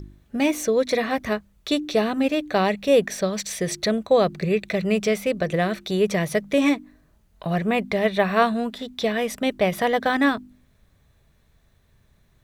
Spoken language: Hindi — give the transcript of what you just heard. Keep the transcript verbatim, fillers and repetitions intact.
मैं सोच रहा था कि क्या मेरे कार के एग्जॉस्ट सिस्टम को अपग्रेड करने जैसे बदलाव किए जा सकते हैं, और मैं डर रहा हूँ कि क्या इसमें पैसा लगाना।